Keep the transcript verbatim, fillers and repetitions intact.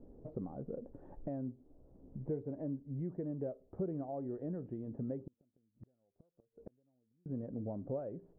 customize it. And there's an and you can end up putting all your energy into making something general purpose and then only using it in one place.